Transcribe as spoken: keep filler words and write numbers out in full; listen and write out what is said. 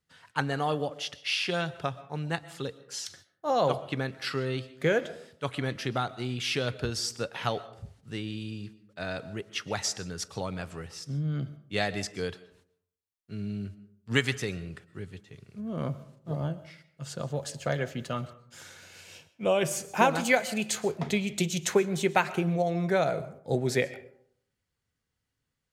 And then I watched Sherpa on Netflix. Oh. Documentary. Good. Documentary about the Sherpas that help the uh, rich Westerners climb Everest. Mm. Yeah, it is good. Mm. Riveting. Riveting. Oh, all right. I've, I've watched the trailer a few times. Nice. How did you actually... Twi- do you, did you twinge your back in one go? Or was it...